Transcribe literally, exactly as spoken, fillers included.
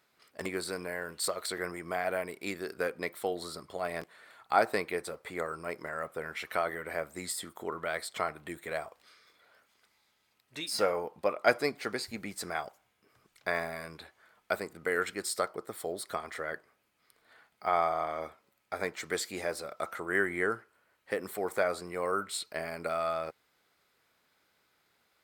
and he goes in there and Sox are going to be mad at him either that Nick Foles isn't playing. I think it's a P R nightmare up there in Chicago to have these two quarterbacks trying to duke it out. You- so, but I think Trubisky beats him out, and I think the Bears get stuck with the Foles contract. Uh, I think Trubisky has a, a career year, hitting four thousand yards, and uh,